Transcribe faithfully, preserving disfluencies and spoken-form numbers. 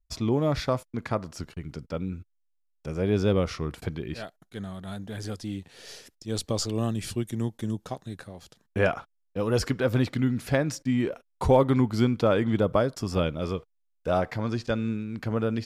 Barcelona schafft, eine Karte zu kriegen, dann da seid ihr selber schuld, finde ich. Ja, genau. Da hat sich auch die, die aus Barcelona nicht früh genug, genug Karten gekauft. Ja. Ja, oder es gibt einfach nicht genügend Fans, die core genug sind, da irgendwie dabei zu sein. Also da kann man sich dann, kann man dann nicht